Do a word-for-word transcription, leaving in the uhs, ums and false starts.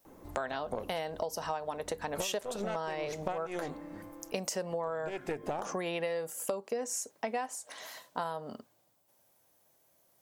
burnout, and also how I wanted to kind of shift my work into more creative focus, I guess. Um,